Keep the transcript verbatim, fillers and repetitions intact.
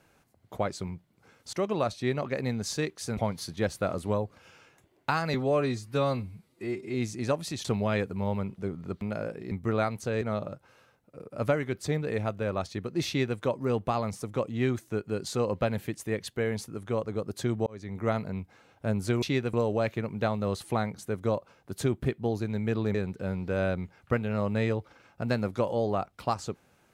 quite some struggle last year, not getting in the six, and points suggest that as well. And what he's done is he's obviously some way at the moment. The, the uh, in Brilliante, you know, a very good team that he had there last year. But this year they've got real balance. They've got youth that, that sort of benefits the experience that they've got. They've got the two boys in Grant and and Zoo. This year they're all working up and down those flanks. They've got the two pit bulls in the middle and and um, Brendan O'Neill, and then they've got all that class up.